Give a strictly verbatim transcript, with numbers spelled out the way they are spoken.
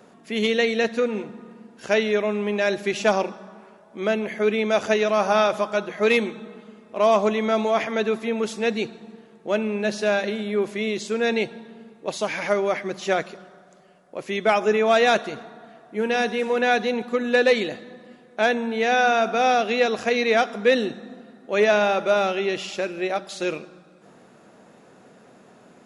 فيه ليلة خير من ألف شهر، من حرم خيرها فقد حرم. رواه الإمام أحمد في مسنده والنسائي في سننه وصححه أحمد شاكر. وفي بعض رواياته: ينادي مناد كل ليلة أن يا باغي الخير أقبل ويا باغي الشر أقصر.